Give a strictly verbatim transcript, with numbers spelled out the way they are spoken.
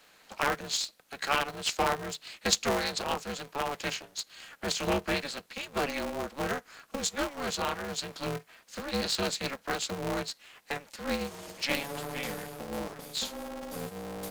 artists, economists, farmers, historians, authors, and politicians. Mister Lopate is a Peabody Award winner whose numerous honors include three Associated Press Awards and three James Beard Awards.